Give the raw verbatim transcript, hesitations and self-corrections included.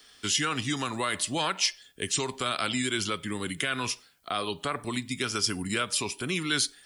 La organización Human Rights Watch exhorta a líderes latinoamericanos a adoptar políticas de seguridad sostenibles